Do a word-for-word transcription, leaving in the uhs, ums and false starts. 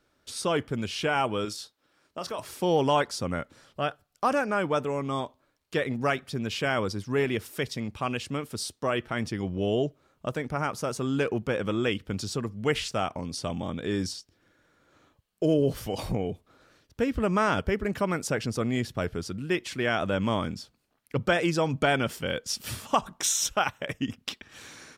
soap in the showers. That's got four likes on it. Like, I don't know whether or not getting raped in the showers is really a fitting punishment for spray painting a wall. I think perhaps that's a little bit of a leap, and to sort of wish that on someone is awful. People are mad. People in comment sections on newspapers are literally out of their minds. I bet he's on benefits. Fuck's sake.